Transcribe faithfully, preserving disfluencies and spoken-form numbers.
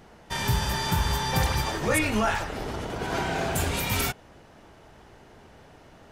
Lane left.